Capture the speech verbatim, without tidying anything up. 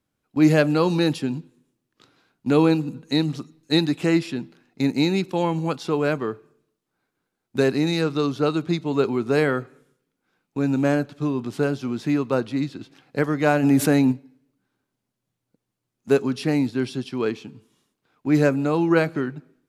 We have no mention, no in, in, indication in any form whatsoever that any of those other people that were there when the man at the pool of Bethesda was healed by Jesus ever got anything that would change their situation. We have no record